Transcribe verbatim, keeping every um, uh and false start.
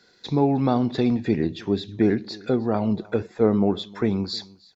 A small mountain village was built around a thermal springs.